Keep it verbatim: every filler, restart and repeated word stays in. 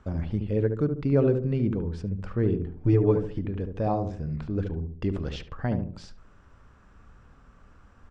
Uh, he had a good deal of needles and thread, wherewith he did a thousand little devilish pranks.